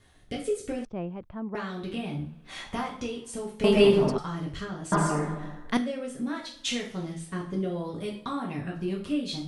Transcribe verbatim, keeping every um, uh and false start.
Bessie's birthday had come round again, that date so fatal to Ida Palliser, and there was much cheerfulness at the Knoll in honour of the occasion.